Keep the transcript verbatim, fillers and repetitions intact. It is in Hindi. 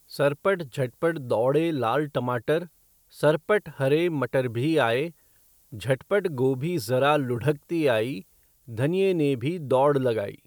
सरपट झटपट दौड़े लाल टमाटर, सरपट हरे मटर भी आए, झटपट गोभी ज़रा लुढ़कती आई, धनिये ने भी दौड़ लगाई।